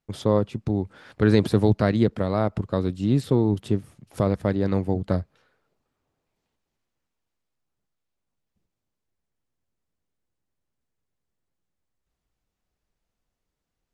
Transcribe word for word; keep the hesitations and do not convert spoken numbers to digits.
Só, tipo, por exemplo, você voltaria pra lá por causa disso ou te fa- faria não voltar?